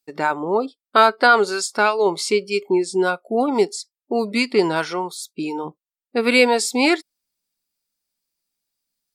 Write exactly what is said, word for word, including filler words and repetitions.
домой, а там за столом сидит незнакомец, убитый ножом в спину. Время смерти